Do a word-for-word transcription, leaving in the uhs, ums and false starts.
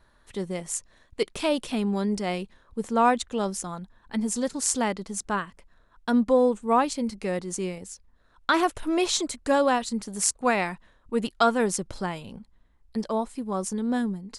After this, that Kay came one day with large gloves on and his little sled at his back, and bawled right into Gerda's ears, "I have permission to go out into the square where the others are playing," and off he was in a moment.